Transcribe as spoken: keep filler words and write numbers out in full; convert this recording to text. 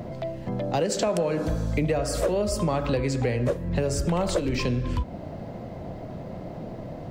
Arista Vault, India's first smart luggage brand, has a smart solution